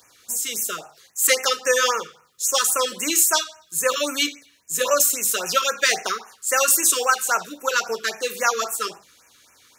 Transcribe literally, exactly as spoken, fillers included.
six, cinquante et un, soixante-dix, zéro huit, zéro six. Je répète, hein, c'est aussi son WhatsApp. Vous pouvez la contacter via WhatsApp.